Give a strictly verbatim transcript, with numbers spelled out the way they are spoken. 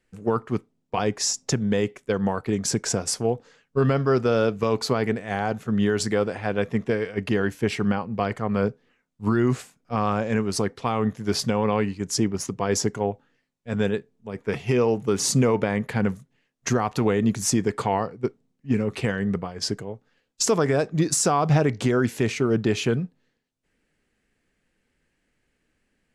worked with bikes to make their marketing successful. Remember the Volkswagen ad from years ago that had, I think, the a Gary Fisher mountain bike on the roof, uh, and it was like plowing through the snow, and all you could see was the bicycle, and then it like the hill, the snowbank kind of dropped away, and you could see the car, the, you know, carrying the bicycle, stuff like that. Saab had a Gary Fisher edition.